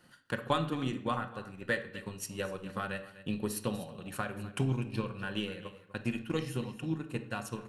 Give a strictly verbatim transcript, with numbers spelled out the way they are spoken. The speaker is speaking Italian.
Per quanto mi riguarda, ti ripeto, ti consigliavo di fare in questo modo, di fare un tour giornaliero. Addirittura ci sono tour che da,